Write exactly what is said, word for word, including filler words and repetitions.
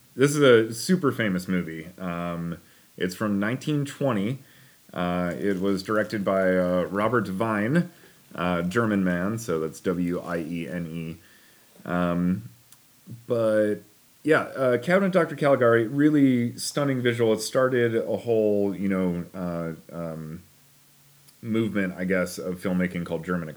This is a super famous movie. Um, it's from nineteen twenty. Uh, it was directed by uh, Robert Wiene, uh, German man, so that's W I E N E. Um, but yeah, uh, Cabinet Doctor Caligari, really stunning visual. It started a whole, you know, uh, um, movement, I guess, of filmmaking called German